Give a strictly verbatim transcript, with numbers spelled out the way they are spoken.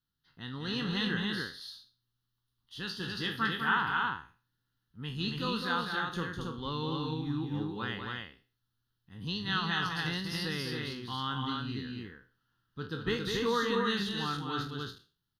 And Liam Hendriks, just a just different, a different guy. guy. I mean, he I mean, goes, he goes out there, out there to, to blow you away. away. And he, he now has, has ten saves on the year. year. But the big, but the big story in this one was, was